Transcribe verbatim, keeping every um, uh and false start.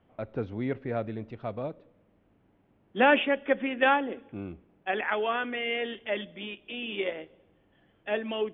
التزوير في هذه الانتخابات؟ لا شك في ذلك. م. العوامل البيئية الموجودة